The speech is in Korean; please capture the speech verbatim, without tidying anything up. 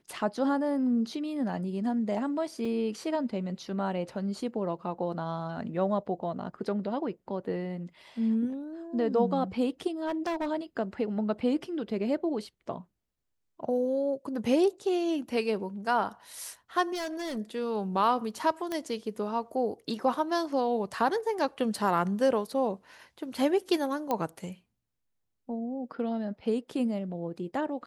자주 하는 취미는 아니긴 한데 한 번씩 시간 되면 주말에 전시 보러 가거나 아니면 영화 보거나 그 정도 하고 있거든. 근데 너가 음. 베이킹 한다고 하니까 베- 뭔가 베이킹도 되게 해보고 싶다. 어, 근데 베이킹 되게 뭔가 하면은 좀 마음이 차분해지기도 하고, 이거 하면서 다른 생각 좀 잘 안 들어서 좀 재밌기는 한 것 같아. 오, 그러면 베이킹을 뭐 어디 따로